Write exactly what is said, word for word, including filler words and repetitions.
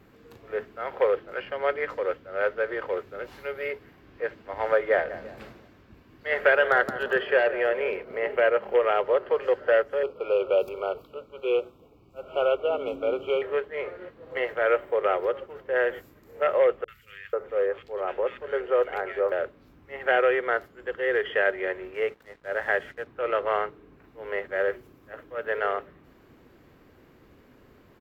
گلستان، خراسان شمالی، خراسان رضوی، خراسان جنوبی، اصفهان و یزد. محور مسعود شریانی، محور خرعوات و لختر تا اطلاع بعدی مسعود بوده و ترده هم محور جایگزین. محور خرعوات کوفتش و آزادراه خرعوات فلزاد انجام داد. محورهای مسعود غیر شریانی: یک محور هشت سالغان، دو محور سیستخ بادنا،